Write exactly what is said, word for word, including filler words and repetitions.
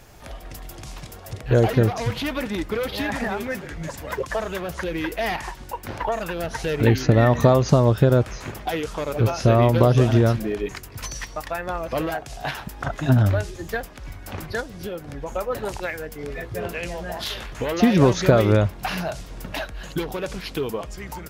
يا كابتن اول شيء بردي كل اول شيء بردي قرد بسري اه قرد بسري عليك السلام خالصة بخيرت اي قرد بسري السلام باشا جيان والله بس جد جد جد بقى بس لعبتي تيجي بوكس كاب لو خلك مشتوبة